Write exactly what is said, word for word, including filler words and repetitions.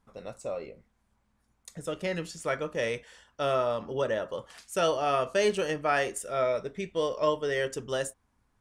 I tell you. And so Kandi was just like, okay, um, whatever. So uh, Phaedra invites uh, the people over there to bless